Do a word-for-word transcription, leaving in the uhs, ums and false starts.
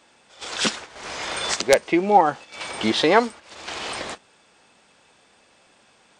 We've got two more. Do you see them?